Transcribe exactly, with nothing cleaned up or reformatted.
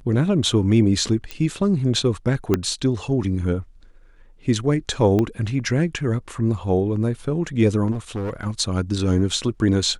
When Adam saw Mimi slip, he flung himself backwards, still holding her. His weight told, and he dragged her up from the hole, and they fell together on the floor outside the zone of slipperiness.